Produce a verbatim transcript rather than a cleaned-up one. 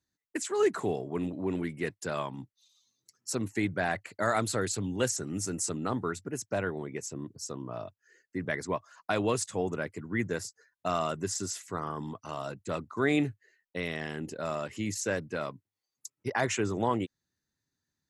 it's really cool when when we get um, some feedback, or I'm sorry, some listens and some numbers, but it's better when we get some some uh, feedback as well. I was told that I could read this. Uh, this is from uh, Doug Green, and uh, he said, uh, he actually is a long